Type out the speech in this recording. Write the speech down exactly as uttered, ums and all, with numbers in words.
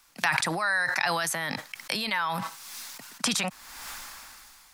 back to work. I wasn't, you know, teaching